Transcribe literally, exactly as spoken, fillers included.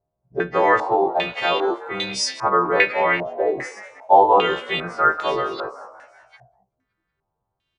The dorsal and caudal fins have a red-orange base. All other fins are colorless.